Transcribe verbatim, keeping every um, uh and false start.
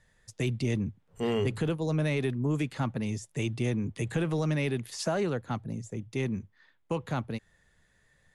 They didn't. Mm. They could have eliminated movie companies. They didn't. They could have eliminated cellular companies. They didn't. Book companies.